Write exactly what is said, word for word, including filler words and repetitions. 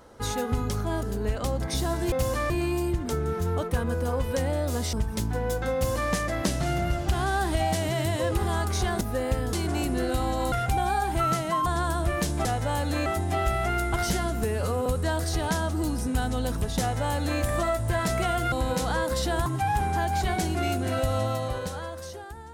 שרוחב לעוד קשרים, אותם אתה עובר לשוב. מה הם רק שברים לו, מה הם עכשיו לי, עכשיו ועוד עכשיו הוא זמן הולך ושב לי כבוד תקן, או עכשיו הקשרים אם לא